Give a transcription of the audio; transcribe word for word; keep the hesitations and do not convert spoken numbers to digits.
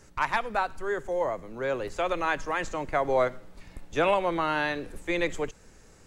I have about three or four of them, really. Southern Nights, Rhinestone Cowboy, Gentleman of Mine, Phoenix, which